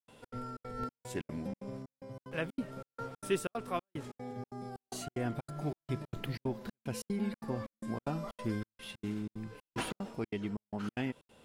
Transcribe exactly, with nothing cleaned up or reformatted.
C'est l'amour. La vie, c'est ça le travail. C'est un parcours qui n'est pas toujours très facile, quoi. Voilà, c'est, c'est, c'est ça, quoi. Il y a des moments bien,